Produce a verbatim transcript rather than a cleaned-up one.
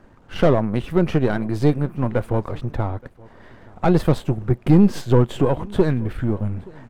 Shalom, ich wünsche dir einen gesegneten und erfolgreichen Tag. Alles, was du beginnst, sollst du auch zu Ende führen.